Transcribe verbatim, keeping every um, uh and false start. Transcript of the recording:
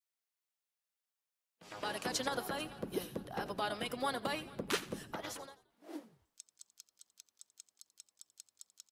About to catch another fight, yeah. The apple bottom make him wanna bite. I just wanna